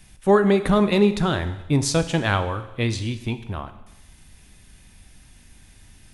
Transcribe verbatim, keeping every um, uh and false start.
For it may come any time, in such an hour as ye think not.